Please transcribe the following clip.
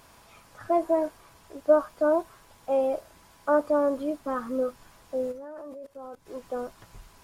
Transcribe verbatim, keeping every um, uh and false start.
Très important et entendu par nos indépendants.